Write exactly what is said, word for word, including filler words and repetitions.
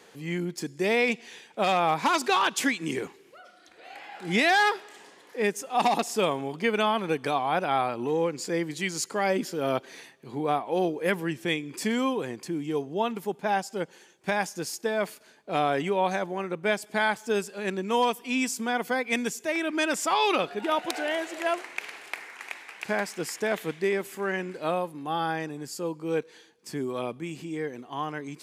you today. Uh, how's God treating you? Yeah? It's awesome. We'll give it honor to God, our Lord and Savior Jesus Christ, uh, who I owe everything to, and to your wonderful pastor, Pastor Steph. Uh, you all have one of the best pastors in the Northeast, matter of fact, in the state of Minnesota. Could y'all put your hands together? Pastor Steph, a dear friend of mine, and it's so good to uh, be here and honor each